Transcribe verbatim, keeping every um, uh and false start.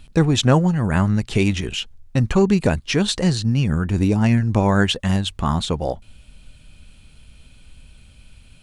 There was no one around the cages, and Toby got just as near to the iron bars as possible.